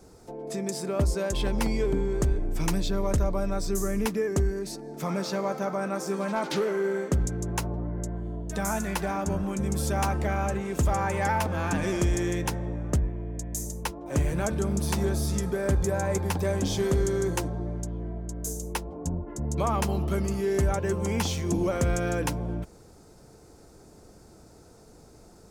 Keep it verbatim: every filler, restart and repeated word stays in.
Timis lost shamiye. Famesha what I buy see rainy days. Famesha what I buy see when I pray. Dane dabo munim sakari fire my head. And I don't see you see baby I be tension. Mama pay me I dey wish you well.